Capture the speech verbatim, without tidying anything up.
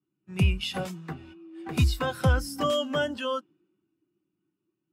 میشم هیچ وقت از تو من جد